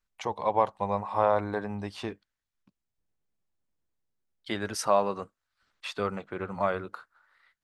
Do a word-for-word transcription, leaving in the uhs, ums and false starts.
Çok abartmadan hayallerindeki geliri sağladın. İşte örnek veriyorum aylık